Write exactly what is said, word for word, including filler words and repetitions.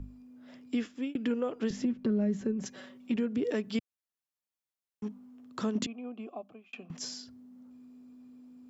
If we do not receive the license, it would be again continue the operations.